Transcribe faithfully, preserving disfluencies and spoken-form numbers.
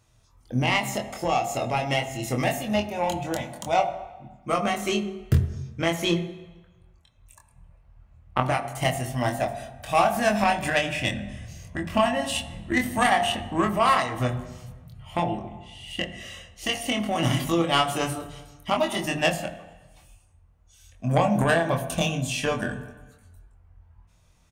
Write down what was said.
Mass Plus by Messi. So Messi, make your own drink. Well, well, Messi, Messi, I'm about to test this for myself. Positive hydration. Replenish, refresh, revive. Holy shit. sixteen point nine fluid ounces. How much is in this? One gram of cane sugar.